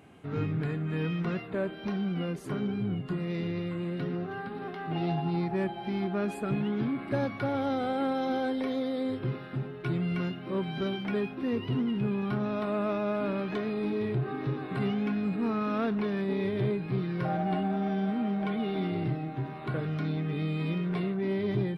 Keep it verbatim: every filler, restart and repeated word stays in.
මනමටත් වසන්තේ මිහිරති වසන්ත කාලේ කිම ඔබ මෙතෙක් නොආවේ ගින්හානයේ ගිලන්වී කනිවේ නිවේ